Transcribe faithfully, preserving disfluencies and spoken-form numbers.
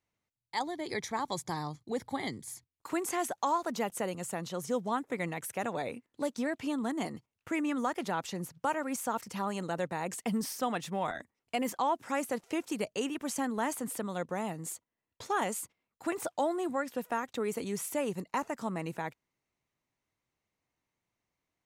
Elevate your travel style with Quince. Quince has all the jet-setting essentials you'll want for your next getaway, like European linen, premium luggage options, buttery soft Italian leather bags, and so much more. And is all priced at fifty to eighty percent less than similar brands. Plus, Quince only works with factories that use safe and ethical manufacturing.